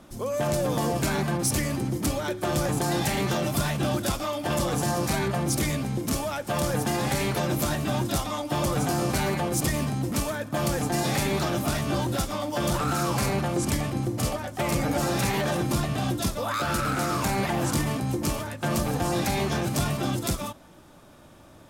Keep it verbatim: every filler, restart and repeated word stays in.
Oh, black skin, blue-eyed boys, ain't gonna fight no doggone wars. Black skin, blue-eyed boys, ain't gonna fight no doggone wars. Black skin, blue-eyed boys, ain't gonna fight no doggone wars. Skin, blue-eyed boys, ain't gonna fight no doggone wars. Skin, blue-eyed boys, ain't gonna fight no doggone wars.